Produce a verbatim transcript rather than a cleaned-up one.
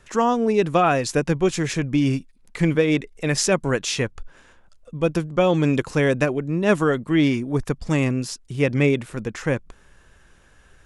strongly advised that the butcher should be conveyed in a separate ship, but the bellman declared that would never agree with the plans he had made for the trip.